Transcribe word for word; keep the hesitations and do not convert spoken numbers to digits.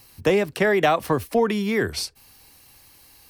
they have carried out for forty years.